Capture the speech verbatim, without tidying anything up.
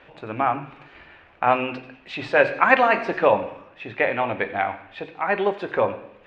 to the man, and she says, I'd like to come. She's getting on a bit now. She said, I'd love to come.